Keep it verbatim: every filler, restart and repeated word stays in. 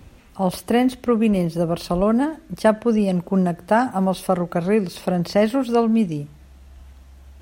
Els trens provinents de Barcelona ja podien connectar amb els ferrocarrils francesos del Midi.